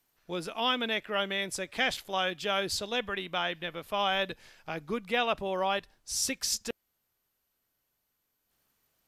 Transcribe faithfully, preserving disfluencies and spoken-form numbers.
was I'm a Necromancer, Cash Flow Joe, Celebrity Babe Never Fired, a Good Gallop, all right, six.